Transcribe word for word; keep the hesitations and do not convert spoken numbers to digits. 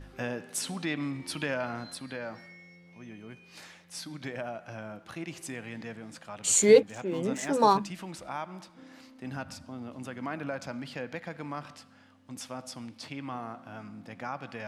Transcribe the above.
Äh, zu, dem, zu der, zu der, uiuiui, zu der äh, Predigtserie, in der wir uns gerade befinden. Wir hatten unseren ersten Vertiefungsabend, den hat unser Gemeindeleiter Michael Becker gemacht, und zwar zum Thema ähm, der Gabe der